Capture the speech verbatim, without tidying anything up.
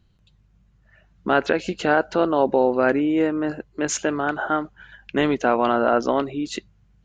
مدرکی که حتی ناباوری مثل من هم نمی تواند از آن هیچ